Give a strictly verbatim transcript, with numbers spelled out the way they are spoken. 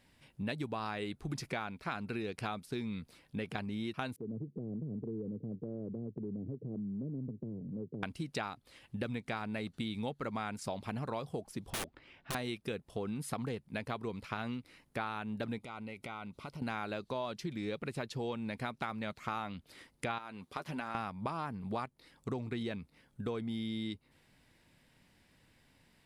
นโยบายผู้บัญชาการทหารเรือครับซึ่งในการนี้ท่านเสนาธิการทหารเรือนะครับก็ได้กรุณาให้คำแนะนำต่างๆในการที่จะดำเนินการในปีงบประมาณสองพันห้าร้อยหกสิบหกให้เกิดผลสำเร็จนะครับรวมทั้งการดำเนินการในการพัฒนาแล้วก็ช่วยเหลือประชาชนนะครับตามแนวทางการพัฒนาบ้านวัดโรงเรียนโดยมี